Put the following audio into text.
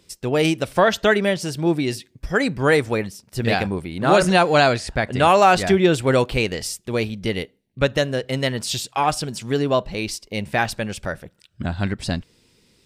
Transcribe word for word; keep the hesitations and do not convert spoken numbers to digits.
The way he, the first thirty minutes of this movie is pretty brave way to, to make yeah. a movie. Not, Wasn't that what I was expecting? Not a lot of yeah. studios would okay this the way he did it. But then the and then it's just awesome. It's really well paced, and Fassbender's perfect. one hundred percent.